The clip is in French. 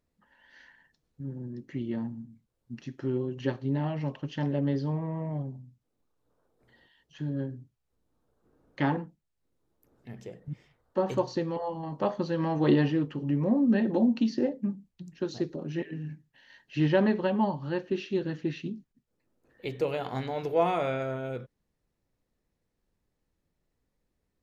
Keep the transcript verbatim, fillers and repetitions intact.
Euh, et puis un, un petit peu de jardinage, entretien de la maison, euh, calme. Ok. Pas Et forcément, pas forcément voyager autour du monde, mais bon, qui sait? Je sais pas. J'ai, j'ai jamais vraiment réfléchi, réfléchi. et t'aurais un endroit euh,